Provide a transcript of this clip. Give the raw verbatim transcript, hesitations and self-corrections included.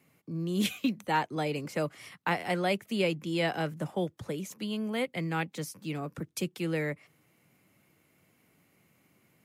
need that lighting. So I, I like the idea of the whole place being lit and not just, you know, a particular